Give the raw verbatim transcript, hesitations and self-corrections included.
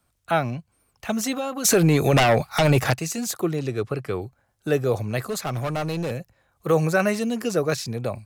आं थामजिबा बोसोरनि उनाव आंनि खाथिसिन स्कुलनि लोगोफोरखौ लोगो हमनायखौ सानहरनानैनो रंजानायजोंनो गोजावगासिनो दं।